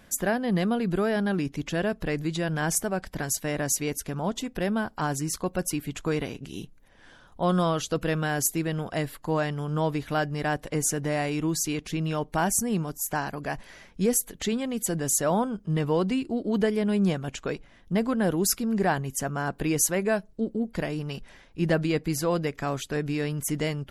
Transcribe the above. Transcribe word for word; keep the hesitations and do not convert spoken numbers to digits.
Strane nemali broj analitičara predviđa nastavak transfera svjetske moći prema azijsko-pacifičkoj regiji. Ono što prema Stevenu F. Cohenu novi hladni rat S A D-a i Rusije čini opasnijim od staroga, jest činjenica da se on ne vodi u udaljenoj Njemačkoj, nego na ruskim granicama, a prije svega u Ukrajini, i da bi epizode kao što je bio incident